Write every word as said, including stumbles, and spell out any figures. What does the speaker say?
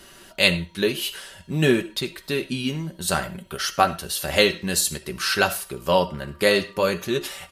Endlich nötigte ihn sein gespanntes Verhältnis mit dem schlaff gewordenen Geldbeutel